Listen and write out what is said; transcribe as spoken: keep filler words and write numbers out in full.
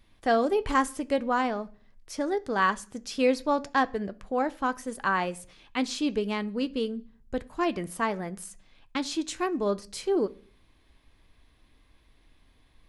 Though they passed a good while, till at last the tears welled up in the poor fox's eyes, and she began weeping, but quite in silence, and she trembled too.